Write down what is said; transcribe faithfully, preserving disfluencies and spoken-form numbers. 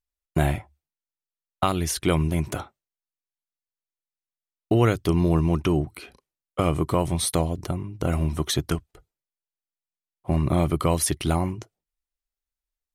Nej, Alice glömde inte. Året då mormor dog övergav hon staden där hon vuxit upp. Hon övergav sitt land.